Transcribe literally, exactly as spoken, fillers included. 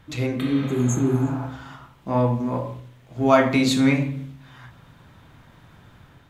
Thank you, thank you, uh, who are teach me